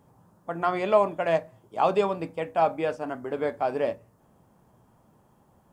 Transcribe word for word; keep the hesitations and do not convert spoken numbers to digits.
but ನಾವು ಎಲ್ಲೋ ಒಂದು ಕಡೆ ಯಾವುದೇ ಒಂದು ಕೆಟ್ಟ ಅಭ್ಯಾಸನ ಬಿಡಬೇಕಾದ್ರೆ